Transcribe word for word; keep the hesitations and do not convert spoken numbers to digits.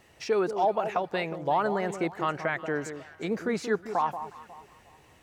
The show is all about helping lawn and landscape contractors increase your profit.